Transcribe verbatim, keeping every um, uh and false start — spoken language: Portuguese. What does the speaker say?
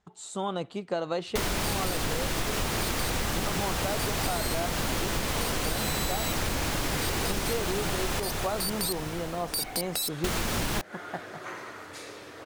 de sono aqui, cara. Vai chegar uma hora dessa. Uma vontade de apagar. Um período aí que eu quase não dormia. Nossa, tenso, viu?